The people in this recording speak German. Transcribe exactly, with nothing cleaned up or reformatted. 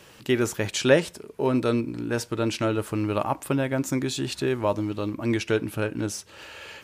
geht es recht schlecht und dann lässt man dann schnell davon wieder ab von der ganzen Geschichte, war dann wieder im Angestelltenverhältnis